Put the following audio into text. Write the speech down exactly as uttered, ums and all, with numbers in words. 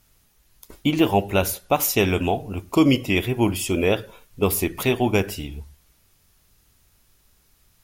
Il remplace partiellement le Comité révolutionnaire dans ses prérogatives.